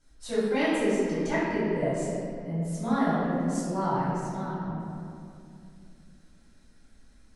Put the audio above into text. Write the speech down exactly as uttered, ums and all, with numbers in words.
Sir Francis detected this and smiled with a sly smile.